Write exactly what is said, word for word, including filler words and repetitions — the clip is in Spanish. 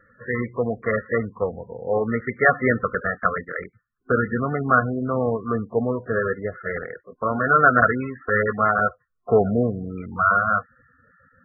sí, como que esté incómodo, o ni siquiera siento que tenga cabello ahí. Pero yo no me imagino lo incómodo que debería ser eso. Por lo menos la nariz es más común y más